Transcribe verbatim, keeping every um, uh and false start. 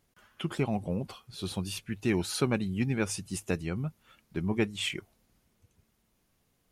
Toutes les rencontres se sont disputées au Somali University Stadium de Mogadiscio.